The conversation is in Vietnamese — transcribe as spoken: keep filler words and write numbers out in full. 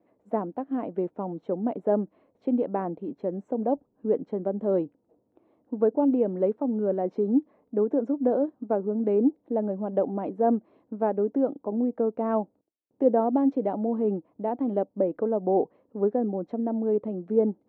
giảm tác hại về phòng chống mại dâm trên địa bàn thị trấn Sông Đốc, huyện Trần Văn Thời. Với quan điểm lấy phòng ngừa là chính, đối tượng giúp đỡ và hướng đến là người hoạt động mại dâm và đối tượng có nguy cơ cao. Từ đó, Ban chỉ đạo mô hình đã thành lập bảy câu lạc bộ với gần một trăm năm mươi thành viên